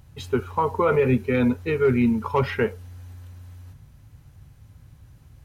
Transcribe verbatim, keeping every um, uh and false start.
La pianiste franco-américaine Evelyn Crochet.